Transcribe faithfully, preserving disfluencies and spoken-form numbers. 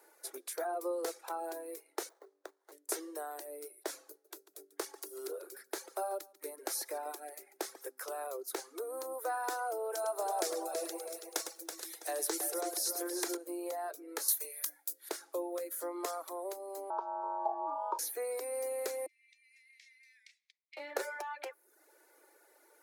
as we travel up high tonight. Look up in the sky, the clouds will move out of our way as we thrust through the atmosphere, away from our home sphere. In a rocket